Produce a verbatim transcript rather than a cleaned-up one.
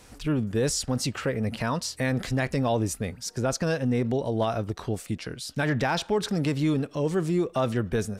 through this once you create an account and connecting all these things, because that's going to enable a lot of the cool features. Now your dashboard is going to give you an overview of your business.